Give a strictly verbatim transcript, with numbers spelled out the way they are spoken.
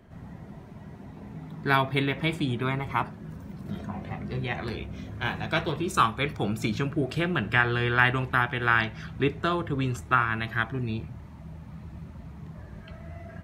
เราเพ้นเล็บให้ฟรีด้วยนะครับมีของแถมเยอะแยะเลยอ่าแล้วก็ตัวที่สองเป็นผมสีชมพูเข้มเหมือนกันเลยลายดวงตาเป็นลาย Little Twin Star นะครับรุ่นนี้